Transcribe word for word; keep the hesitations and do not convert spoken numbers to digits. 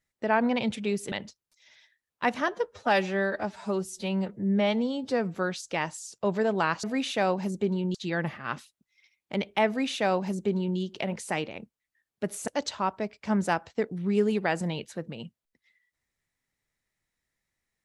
that I'm going to introduce. I've had the pleasure of hosting many diverse guests over the last, every show has been unique year and a half, and every show has been unique and exciting, but a topic comes up that really resonates with me.